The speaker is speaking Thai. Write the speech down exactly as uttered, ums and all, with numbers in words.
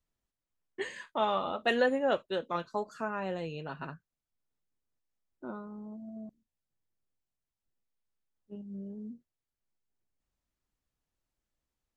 อ๋อเป็นเรื่องที่แบบเกิดตอนเข้าค่ายอะไรอย่างเงี้ยเหรอคะอ๋ออืม